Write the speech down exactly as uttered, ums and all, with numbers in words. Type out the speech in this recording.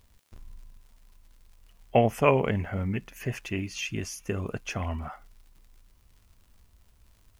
Although in her mid-fifties, she is still a charmer.